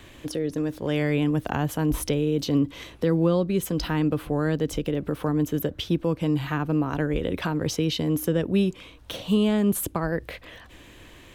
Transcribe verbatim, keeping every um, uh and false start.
and with Larry and with us on stage, and there will be some time before the ticketed performances that people can have a moderated conversation so that we can spark